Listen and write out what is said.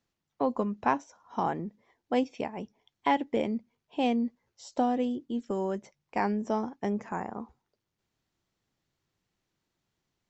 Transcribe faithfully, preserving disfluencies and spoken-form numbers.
O gwmpas hon, weithiau erbyn hyn stori i fod ganddo yn cael.